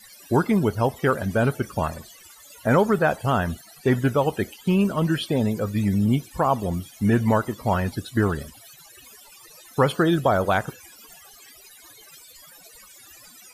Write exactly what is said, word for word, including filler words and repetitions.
working with healthcare and benefit clients. And over that time, they've developed a keen understanding of the unique problems mid-market clients experience. Frustrated by a lack of